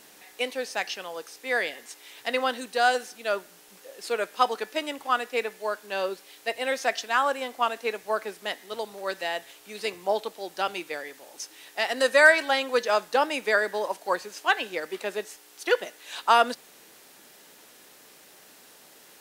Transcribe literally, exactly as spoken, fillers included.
intersectional experience. Anyone who does, you know, sort of public opinion quantitative work knows that intersectionality in quantitative work has meant little more than using multiple dummy variables. And the very language of dummy variable, of course, is funny here because it's stupid. Um,